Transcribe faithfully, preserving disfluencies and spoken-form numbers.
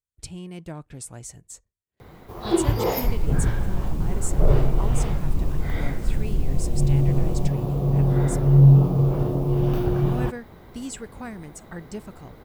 obtain a doctor's license. But such candidates in clinical medicine also have to undergo three years of standardized training at hospital. However, these requirements are difficult